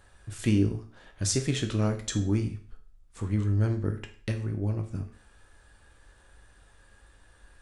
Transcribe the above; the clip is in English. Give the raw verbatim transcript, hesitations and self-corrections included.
and feel as if he should like to weep, for he remembered every one of them.